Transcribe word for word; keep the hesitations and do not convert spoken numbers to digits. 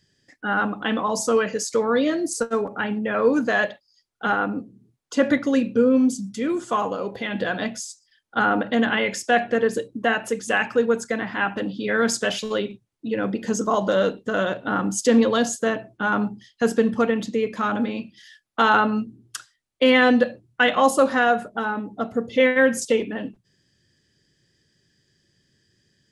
Um, I'm also a historian, so I know that um, typically booms do follow pandemics. Um, and I expect that is that's exactly what's going to happen here, especially, you know, because of all the, the um, stimulus that um, has been put into the economy. Um, and I also have um, a prepared statement